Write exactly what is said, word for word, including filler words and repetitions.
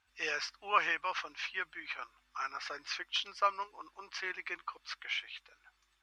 Er ist Urheber von vier Büchern, einer Science-Fiction-Sammlung und unzähligen Kurzgeschichten.